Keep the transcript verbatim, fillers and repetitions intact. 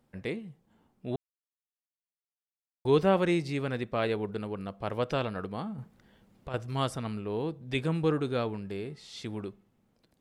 అంటే గోదావరి జీవనదిపాయ ఒడ్డున ఉన్న పర్వతాల నడుమ పద్మాసనంలో దిగంబరుడుగా ఉండే శివుడు.